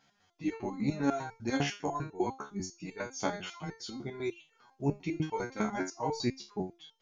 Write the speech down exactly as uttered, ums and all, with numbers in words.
Die Ruine der Spornburg ist jederzeit frei zugänglich und dient heute als Aussichtspunkt.